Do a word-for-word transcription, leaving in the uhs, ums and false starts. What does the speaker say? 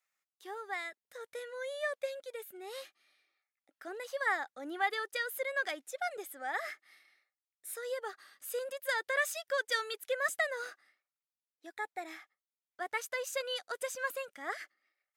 今日はとてもいいお天気ですね。こんな日はお庭でお茶をするのが一番ですわ。そういえば先日新しい紅茶を見つけましたの。よかったら私と一緒にお茶しませんか？